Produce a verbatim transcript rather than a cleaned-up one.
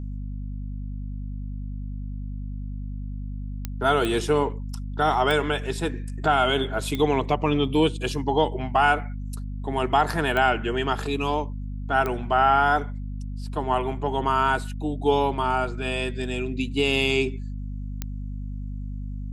Claro, y eso, claro, a ver, hombre, ese, claro, a ver, así como lo estás poniendo tú, es, es un poco un bar, como el bar general. Yo me imagino, claro, un bar es como algo un poco más cuco, más de tener un D J.